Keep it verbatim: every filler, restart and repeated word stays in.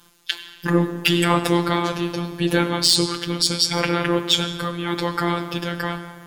Bruggi advokaadid on pidevas suhtluses härra Rodtšenkovi advokaatidega.